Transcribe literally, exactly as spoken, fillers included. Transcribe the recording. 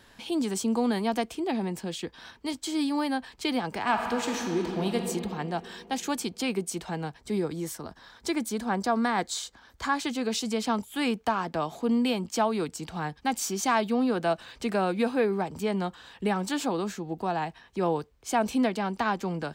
Hinge 的新功能要在 Tinder 上面测试，那这是因为呢，这两个 app 都是属于同一个集团的。那说起这个集团呢，就有意思了。这个集团叫 Match， 它是这个世界上最大的婚恋交友集团。那旗下拥有的这个约会软件呢，两只手都数不过来，有像 Tinder 这样大众的，